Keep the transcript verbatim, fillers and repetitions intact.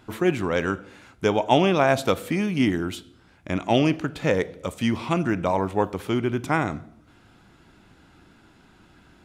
refrigerator that will only last a few years and only protect a few hundred dollars worth of food at a time.